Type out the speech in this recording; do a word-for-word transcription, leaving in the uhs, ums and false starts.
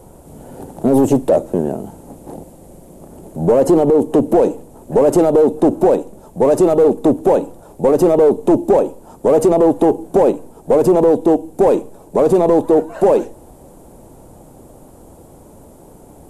Она звучит так примерно. Буратино был тупой, Буратино был тупой, Буратино был тупой, Буратино был тупой, Буратино был тупой, Буратино был тупой, Буратино был тупой.